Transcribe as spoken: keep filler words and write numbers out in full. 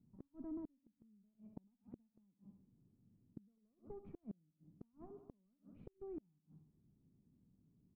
ほどまで進んでお待ちください。The local train bound for Shibuya.